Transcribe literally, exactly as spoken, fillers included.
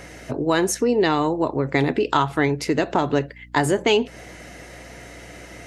Once we know what we're going to be offering to the public as a thank you,